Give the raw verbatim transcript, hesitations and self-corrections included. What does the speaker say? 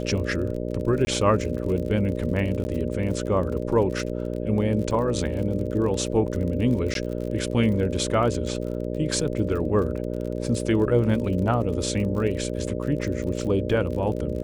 juncture, the British sergeant who had been in command of the advance guard approached, and when Tarzan and the girl spoke to him in English, explaining their disguises, he accepted their word, since they were evidently not of the same race as the creatures which lay dead about them.